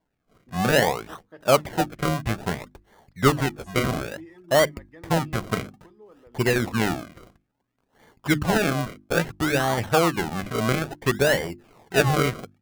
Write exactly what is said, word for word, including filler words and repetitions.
ماي أبسط تنتقاد visit Sarah at Thompson. Today's news. Japan's F B I holdings announced today over